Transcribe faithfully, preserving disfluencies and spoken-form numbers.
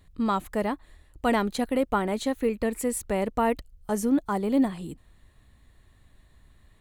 माफ करा, पण आमच्याकडे पाण्याच्या फिल्टरचे स्पेअर पार्ट अजून आलेले नाहीत.